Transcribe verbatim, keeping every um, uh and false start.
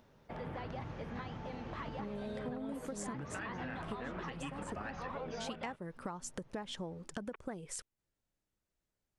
For some time, he she ever crossed the threshold of the place